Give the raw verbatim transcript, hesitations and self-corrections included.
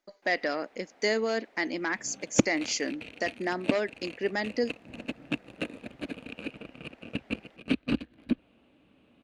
Better if there were an Emacs extension that numbered incremental